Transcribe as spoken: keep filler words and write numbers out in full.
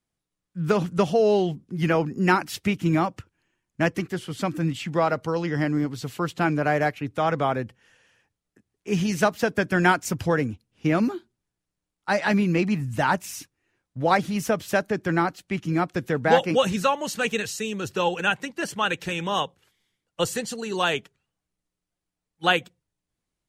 the the whole, you know, not speaking up, and I think this was something that you brought up earlier, Henry. It was the first time that I had actually thought about it. He's upset that they're not supporting him. I, I mean, maybe that's why he's upset that they're not speaking up, that they're backing. Well, well, he's almost making it seem as though, and I think this might have came up, essentially like, like